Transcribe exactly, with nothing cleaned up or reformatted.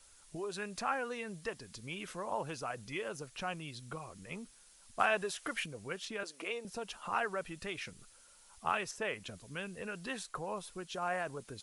who was entirely indebted to me for all his ideas of Chinese gardening, by a description of which he has gained such high reputation. I say, gentlemen, in a discourse which I had with this